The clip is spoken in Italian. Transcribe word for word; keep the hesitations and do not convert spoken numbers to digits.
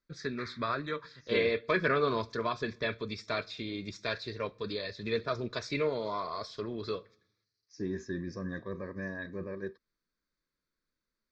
se non sbaglio, Sì. e poi però non ho trovato il tempo di starci, di starci troppo dietro, è diventato un casino a- assoluto. Sì, sì, bisogna guardarne, guardarle